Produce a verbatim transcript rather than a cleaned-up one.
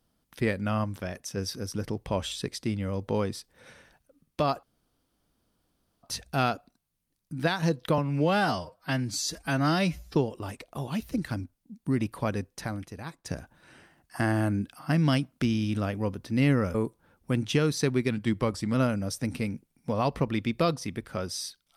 Vietnam vets as, as little posh sixteen-year-old boys. But uh, that had gone well. And, and I thought like, oh, I think I'm really quite a talented actor. And I might be like Robert De Niro. When Joe said we're going to do Bugsy Malone, I was thinking, well, I'll probably be Bugsy because